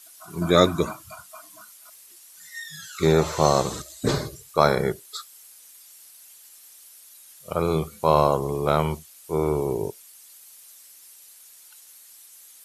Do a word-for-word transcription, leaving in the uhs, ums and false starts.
jug, K for kite, L for lamp,